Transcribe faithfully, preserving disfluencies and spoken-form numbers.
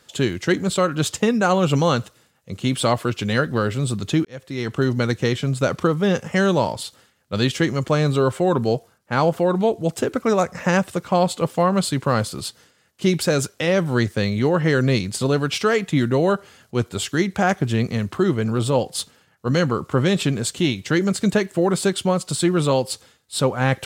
too. Treatments start at just ten dollars a month, and Keeps offers generic versions of the two F D A-approved medications that prevent hair loss. Now, these treatment plans are affordable. How affordable? Well, typically like half the cost of pharmacy prices. Keeps has everything your hair needs delivered straight to your door with discreet packaging and proven results. Remember, prevention is key. Treatments can take four to six months to see results, so act